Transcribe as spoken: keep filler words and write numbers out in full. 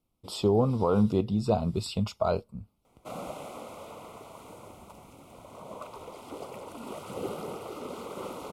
Fraktion wollen wir diese ein bisschen spalten.